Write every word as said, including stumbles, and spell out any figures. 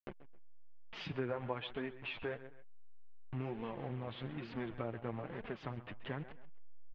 Şile'den başlayıp işte Muğla, ondan sonra İzmir, Bergama, Efes Antik Kent,